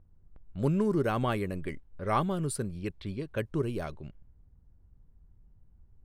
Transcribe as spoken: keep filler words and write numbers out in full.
முந்நூறு இராமாயணங்கள் இராமானுசன் இயற்றிய கட்டுரை ஆகும்.